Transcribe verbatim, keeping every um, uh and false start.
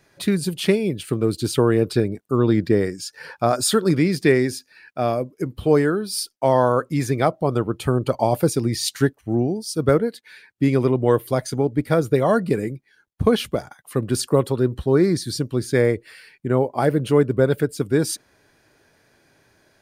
attitudes have changed from those disorienting early days. Uh, certainly these days, uh, employers are easing up on the return to office, at least strict rules about it, being a little more flexible because they are getting pushback from disgruntled employees who simply say, you know, I've enjoyed the benefits of this.